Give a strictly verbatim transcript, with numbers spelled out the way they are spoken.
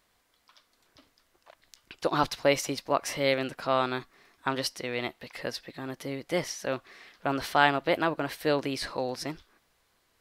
Don't have to place these blocks here in the corner. I'm just doing it because we're going to do this. So we're on the final bit. Now we're going to fill these holes in.